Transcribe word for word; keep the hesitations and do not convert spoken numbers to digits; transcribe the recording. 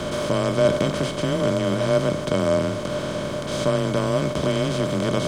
If uh, that interests you and you haven't uh, signed on, please, you can get us